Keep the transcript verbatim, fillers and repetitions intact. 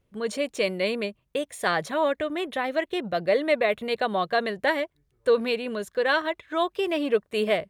मुझे चेन्नई में एक साझा ऑटो में ड्राइवर के बगल में बैठने का मौका मिलता है तो मेरी मुस्कराहट रोके नहीं रुकती है।